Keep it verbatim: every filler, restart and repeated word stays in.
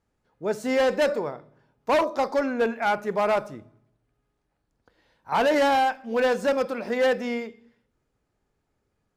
وسيادتها فوق كل الاعتبارات. عليها ملازمة الحياد